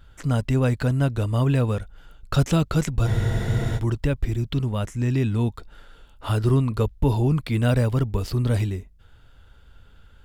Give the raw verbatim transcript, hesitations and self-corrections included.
नातेवाईकांना गमावल्यावर खचाखच भरलेल्या बुडत्या फेरीतून वाचलेले लोक हादरून गप्प होऊन किनाऱ्यावर बसून राहिले.